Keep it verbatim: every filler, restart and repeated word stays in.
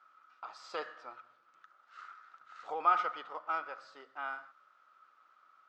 à sept. Romains chapitre un, verset un.